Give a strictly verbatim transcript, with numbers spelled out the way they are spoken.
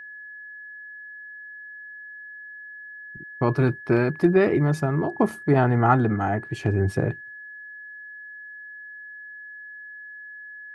فترة ابتدائي مثلا، موقف يعني معلم معاك مش هتنساه.